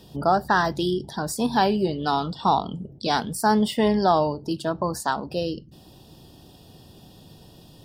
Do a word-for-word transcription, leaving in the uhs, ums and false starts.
唔該快啲，頭先喺元朗唐人新村路跌咗部手機。